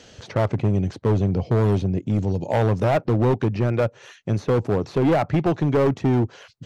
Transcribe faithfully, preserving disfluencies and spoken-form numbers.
trafficking and exposing the horrors and the evil of all of that, the woke agenda and so forth. So yeah, people can go to